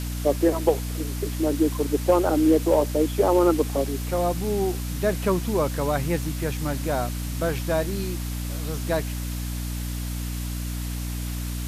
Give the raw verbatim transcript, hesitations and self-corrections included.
و پیان با پشمرگی کردستان امنیت و آسایشی امانه بپارید کوابو در کوتوه کوا هێزی پێشمەرگە بەشداری ڕزگار